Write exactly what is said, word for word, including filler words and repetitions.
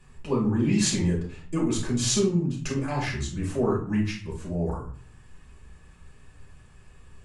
When releasing it, it was consumed to ashes before it reached the floor.